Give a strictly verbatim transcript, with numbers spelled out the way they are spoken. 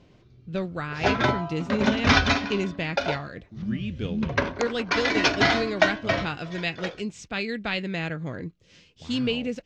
the ride from Disneyland in his backyard. Rebuilding. Or like building it, like doing a replica of the Mat, like inspired by the Matterhorn. He wow. made his